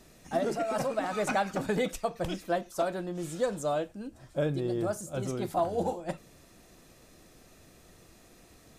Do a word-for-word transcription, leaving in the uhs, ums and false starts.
Also, achso, weil ich habe jetzt gar nicht überlegt, ob wir nicht vielleicht pseudonymisieren sollten. Äh, nee, du hast das D S G V O. Also,